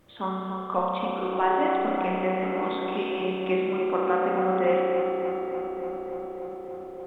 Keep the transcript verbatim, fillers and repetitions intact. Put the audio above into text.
son coaching grupales porque entendemos que, que es muy importante, como te decía.